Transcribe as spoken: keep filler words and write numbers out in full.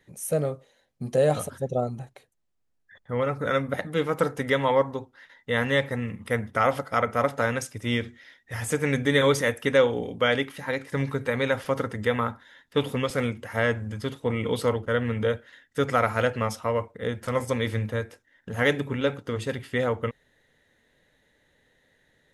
الثانوي. انت ايه احسن فترة عندك؟ هو انا انا بحب فتره الجامعه برضه. يعني هي كان كانت تعرفك على- اتعرفت على ناس كتير. حسيت ان الدنيا وسعت كده، وبقى ليك في حاجات كتير ممكن تعملها في فتره الجامعه. تدخل مثلا الاتحاد، تدخل الاسر وكلام من ده، تطلع رحلات مع اصحابك، اه، تنظم ايفنتات. الحاجات دي كلها كنت بشارك فيها، وكان